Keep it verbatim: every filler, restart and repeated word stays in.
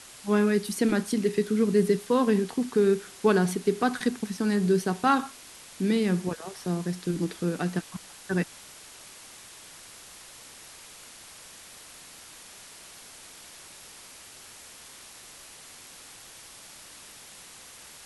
Ouais, ouais, tu sais, Mathilde elle fait toujours des efforts et je trouve que voilà, c'était pas très professionnel de sa part, mais euh, voilà, ça reste notre alternative.